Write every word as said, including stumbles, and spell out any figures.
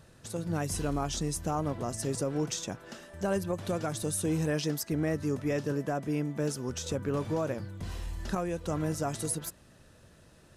Što najsiromašniji stalno glasaju za Vučića. Da li zbog toga što su ih režimski mediji ubijedili da bi im bez Vučića bilo gore? Kao i o tome zašto srpski